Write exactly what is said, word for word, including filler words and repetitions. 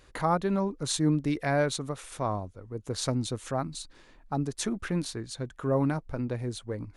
Cardinal assumed the airs of a father with the sons of France, and the two princes had grown up under his wing.